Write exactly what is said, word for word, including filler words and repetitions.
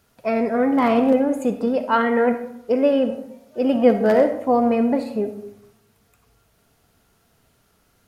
An online university are not eli- eligible for membership.